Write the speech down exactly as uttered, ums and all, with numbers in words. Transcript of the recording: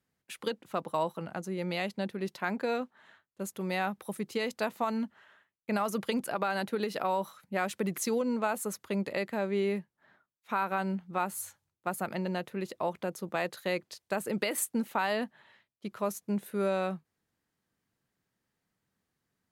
Sprit verbrauchen. Also je mehr ich natürlich tanke, desto mehr profitiere ich davon. Genauso bringt es aber natürlich auch ja, Speditionen was, es bringt L K W-Fahrern was, was am Ende natürlich auch dazu beiträgt, dass im besten Fall die Kosten für